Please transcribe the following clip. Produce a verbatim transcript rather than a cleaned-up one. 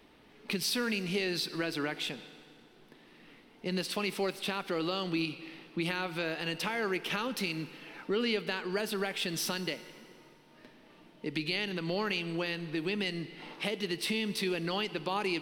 concerning his resurrection. In this twenty-fourth chapter alone, we, we have a, an entire recounting really of that resurrection Sunday. It began in the morning when the women head to the tomb to anoint the body of